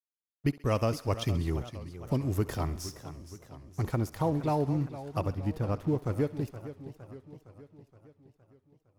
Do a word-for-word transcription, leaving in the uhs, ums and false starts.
Big Brother's Watching You von Uwe Kranz. Man kann es kaum glauben, aber die Literatur verwirklicht